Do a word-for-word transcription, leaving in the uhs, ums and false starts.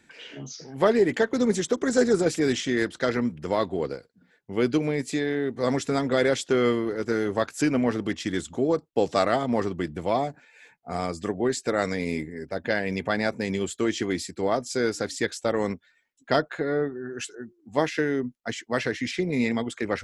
Валерий, как вы думаете, что произойдет за следующие, скажем, два года? Вы думаете, потому что нам говорят, что эта вакцина может быть через год, полтора, может быть, два. А с другой стороны, такая непонятная, неустойчивая ситуация со всех сторон. Как ваши, ваши ощущения, я не могу сказать ваши